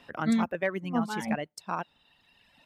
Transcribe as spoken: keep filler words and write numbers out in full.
on mm. top of everything oh else my. she's got to talk